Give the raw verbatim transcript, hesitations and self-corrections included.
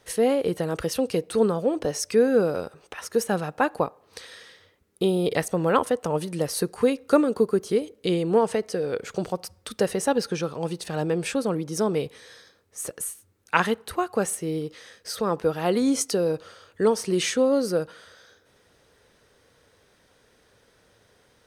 fait et t'as l'impression qu'elle tourne en rond parce que, euh, parce que ça va pas, quoi. Et à ce moment-là, en fait, t'as envie de la secouer comme un cocotier. Et moi, en fait, euh, je comprends t- tout à fait ça parce que j'aurais envie de faire la même chose en lui disant, mais ça, c- arrête-toi, quoi. C'est, sois un peu réaliste, euh, lance les choses.